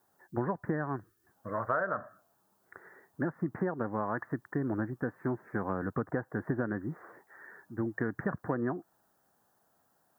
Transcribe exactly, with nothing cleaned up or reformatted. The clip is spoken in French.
Bonjour Pierre. Bonjour Raphaël. Merci Pierre d'avoir accepté mon invitation sur le podcast Sésame Avis. Donc Pierre Poignant